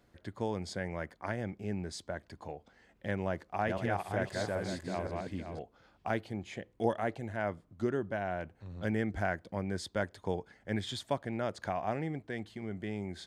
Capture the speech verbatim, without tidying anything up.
spectacle and saying like, I am in the spectacle, and like I yeah, can yeah, affect seventy thousand people. I can change, or I can have good or bad mm-hmm. an impact on this spectacle, and it's just fucking nuts, Kyle. I don't even think human beings